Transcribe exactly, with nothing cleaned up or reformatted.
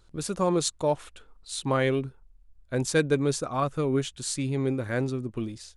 Mister Thomas coughed, smiled, and said that Mister Arthur wished to see him in the hands of the police.